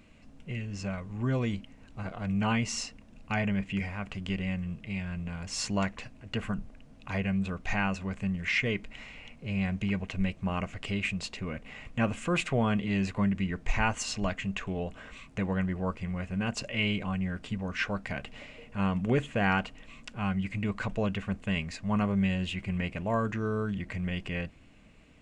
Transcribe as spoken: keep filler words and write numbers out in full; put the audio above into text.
is uh, really a, a nice item if you have to get in and uh, select different items or paths within your shape and be able to make modifications to it. Now the first one is going to be your path selection tool that we're going to be working with, and that's A on your keyboard shortcut. Um, with that, um, you can do a couple of different things. One of them is you can make it larger, you can make it